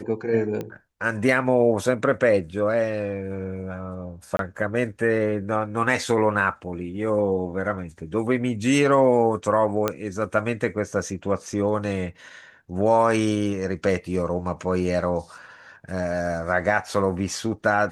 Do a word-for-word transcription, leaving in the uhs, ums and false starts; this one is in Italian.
credo. Andiamo sempre peggio, eh. Eh, francamente no- non è solo Napoli, io veramente dove mi giro trovo esattamente questa situazione. Vuoi, ripeto, io a Roma poi ero eh, ragazzo, l'ho vissuta